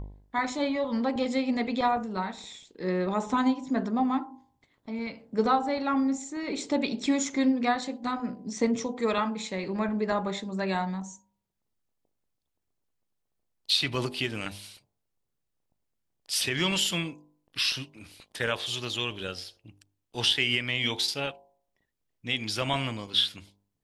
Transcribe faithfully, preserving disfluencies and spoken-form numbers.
Her şey yolunda. Gece yine bir geldiler. Ee, hastaneye gitmedim ama hani gıda zehirlenmesi işte bir iki üç gün gerçekten seni çok yoran bir şey. Umarım bir daha başımıza gelmez. Çiğ balık yedi mi? Seviyor musun? Şu telaffuzu da zor biraz. O şey yemeği yoksa ne bileyim zamanla mı alıştın?